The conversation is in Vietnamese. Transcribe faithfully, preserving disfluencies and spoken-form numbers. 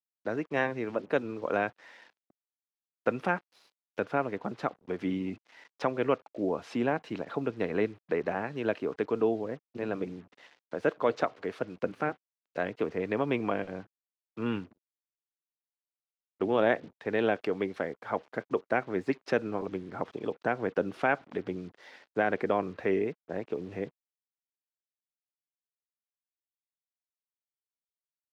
Đá dịch ngang thì vẫn cần, gọi là tấn pháp. Tấn pháp là cái quan trọng, bởi vì trong cái luật của Silat thì lại không được nhảy lên để đá như là, kiểu, Taekwondo ấy, nên là mình phải rất coi trọng cái phần tấn pháp. Đấy, kiểu thế, nếu mà mình mà ừm. Đúng rồi đấy. Thế nên là, kiểu, mình phải học các động tác về dích chân hoặc là mình học những động tác về tấn pháp để mình ra được cái đòn thế. Đấy, kiểu như thế.